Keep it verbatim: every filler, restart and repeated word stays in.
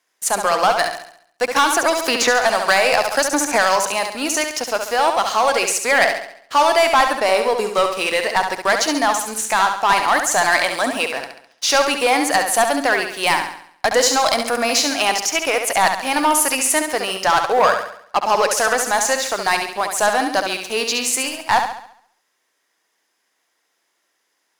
December eleventh. The concert will feature an array of Christmas carols and music to fulfill the holiday spirit. Holiday by the Bay will be located at the Gretchen Nelson Scott Fine Arts Center in Lynn Haven. Show begins at seven thirty p.m. Additional information and tickets at panama city symphony dot org. A public service message from ninety point seven W K G C F